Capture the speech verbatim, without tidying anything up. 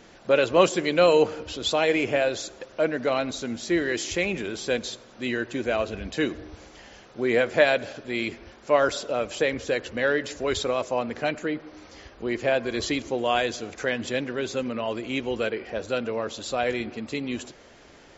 But as most of you know, society has undergone some serious changes since the year two thousand two. We have had the farce of same-sex marriage foisted off on the country. We've had the deceitful lies of transgenderism and all the evil that it has done to our society and continues to